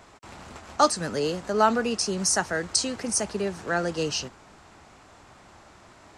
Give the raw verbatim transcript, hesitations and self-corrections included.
Ultimately, the Lombardy team suffered two consecutive relegation.